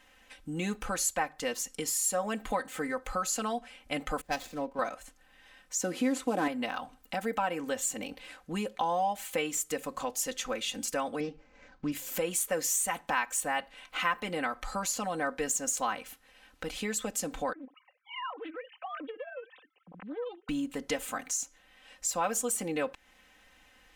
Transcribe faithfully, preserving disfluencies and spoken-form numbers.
New perspectives is so important for your personal and professional growth. So here's what I know. Everybody listening, we all face difficult situations, don't we? We face those setbacks that happen in our personal and our business life. But here's what's important. Be the difference. So I was listening to